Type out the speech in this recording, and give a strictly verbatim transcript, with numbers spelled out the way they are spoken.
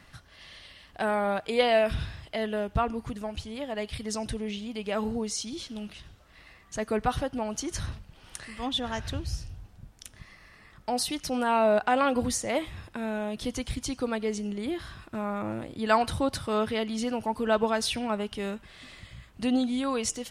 Euh, et elle, elle parle beaucoup de vampires, elle a écrit des anthologies, des garous aussi, donc ça colle parfaitement au titre. Bonjour à tous. Ensuite, on a euh, Alain Grousset, euh, qui était critique au magazine Lire. Euh, il a entre autres euh, réalisé donc, en collaboration avec euh, Denis Guillot et Stéphane